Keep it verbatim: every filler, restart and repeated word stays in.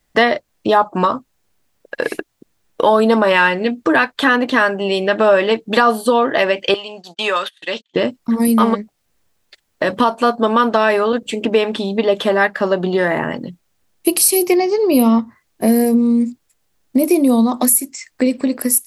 de yapma. Oynama yani. Bırak kendi kendiliğine böyle. Biraz zor. Evet, elin gidiyor sürekli. Ama Aynen. e, patlatmaman daha iyi olur. Çünkü benimki gibi lekeler kalabiliyor yani. Peki şey denedin mi ya? Eee, ne deniyor ona? Asit, glikolik asit